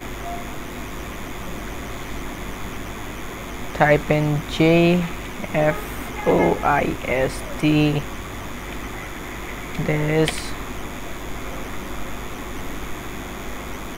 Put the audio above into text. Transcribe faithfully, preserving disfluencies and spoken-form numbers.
Type in J F O I S T this